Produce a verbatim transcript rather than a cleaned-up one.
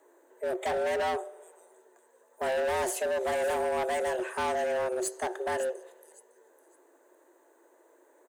يكمل ويواصل بينه وبين الحاضر والمستقبل